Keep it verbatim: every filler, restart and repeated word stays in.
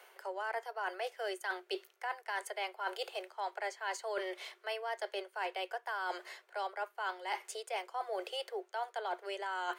เขาว่ารัฐบาลไม่เคยสั่งปิดกั้นการแสดงความคิดเห็นของประชาชนไม่ว่าจะเป็นฝ่ายใดก็ตามพร้อมรับฟังและชี้แจงข้อมูลที่ถูกต้องตลอดเวลา